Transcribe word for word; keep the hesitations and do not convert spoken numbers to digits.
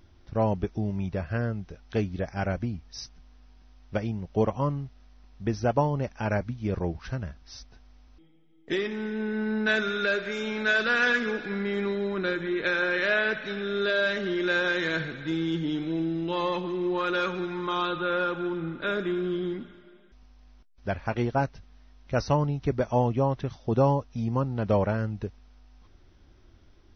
را به او میدهند غیر عربی است و این قرآن به زبان عربی روشن است. إن الذين لا يؤمنون بآيات الله لا يهديهم الله ولهم عذاب أليم. در حقیقت کسانی که به آیات خدا ایمان ندارند